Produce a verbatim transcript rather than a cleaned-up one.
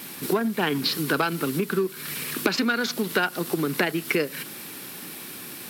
cinquanta anys davant del micro, passem ara a escoltar el comentari que